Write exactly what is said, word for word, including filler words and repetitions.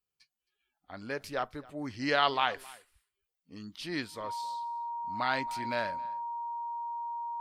And let your people hear life. In Jesus' mighty name.